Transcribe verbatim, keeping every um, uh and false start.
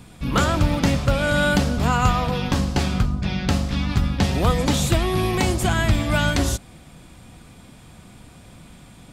麻木地奔跑，忘了生命在燃烧。